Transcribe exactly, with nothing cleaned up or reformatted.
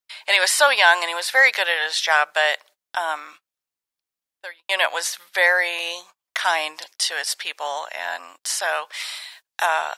And he was so young, and he was very good at his job, but um, the unit was very kind to his people, and so uh,